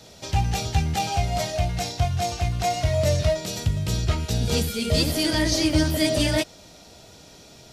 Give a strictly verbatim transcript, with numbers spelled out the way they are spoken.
Если весело живется, делай.